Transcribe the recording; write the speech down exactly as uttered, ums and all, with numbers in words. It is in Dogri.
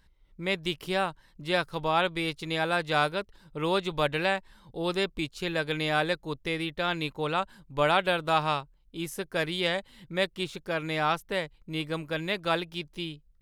में दिक्खेआ जे अखबार बेचने आह्‌ला जागत रोज बडलै ओह्दे पिच्छें लग्गने आह्‌ले कुत्ते दी ढानी कोला बड़ा डरदा हा, इस करियै में किश करने आस्तै निगम कन्नै गल्ल कीती।